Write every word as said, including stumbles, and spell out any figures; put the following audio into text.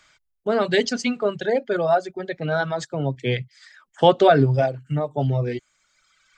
Bueno, de hecho sí encontré, pero haz de cuenta que nada más como que foto al lugar, no como de